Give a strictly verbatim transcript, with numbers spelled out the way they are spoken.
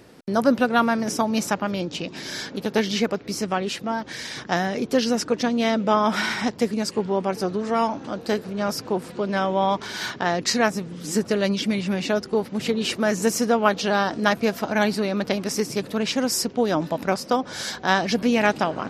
Nowym programem są miejsca pamięci i to też dzisiaj podpisywaliśmy i też zaskoczenie, bo tych wniosków było bardzo dużo. Tych wniosków wpłynęło trzy razy tyle niż mieliśmy środków. Musieliśmy zdecydować, że najpierw realizujemy te inwestycje, które się rozsypują po prostu, żeby je ratować.